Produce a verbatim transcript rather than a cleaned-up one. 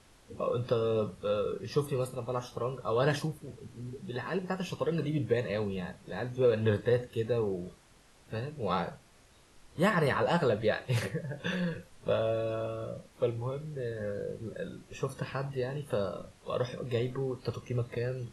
أو انت آه، شوف لي مثلا بلعب شطرنج او انا اشوفه. العيال بتاعت الشطرنج دي بتبان قوي، يعني العيال بتبقى نردات كده و فاهم وع- يعني على الاغلب يعني. ف... فالمهم آه، ال- ال- شفت حد يعني فاروح جايبه، انت تقييمك كام؟